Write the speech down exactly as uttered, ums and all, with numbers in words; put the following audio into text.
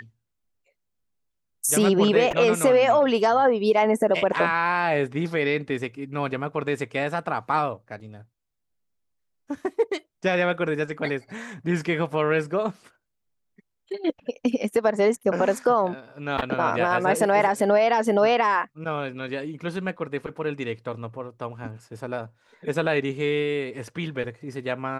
Ya me Si acordé. vive, No, no, él se no, no, ve no. obligado a vivir en ese Eh, aeropuerto. ah, es diferente. Se que- no, ya me acordé. Se queda desatrapado, Karina. Ya, ya me acordé, ya sé cuál es. Dice que Forrest Gump. Este parcial es que Forrest Gump. Eh, No, no, no, No, ya. no, no, Esa, ese no era, esa- ese no era, ese no era. no, no, ya. Incluso me acordé, fue por el director, no por Tom Hanks. Esa la, esa la dirige Spielberg y se llama